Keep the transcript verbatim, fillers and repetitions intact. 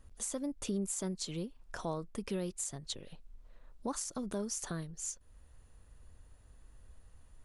The seventeenth century, called the Great Century, was of those times.